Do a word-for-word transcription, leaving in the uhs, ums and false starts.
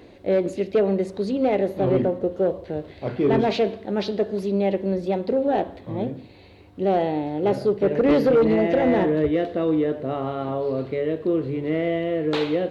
Înțirteau unde cozinera stava ah, pe cop. La masă de cozinera que nos iam trobat, ah, la la super cruzul unui întremat. Ia tau, ia tau, aquela cozinera, ia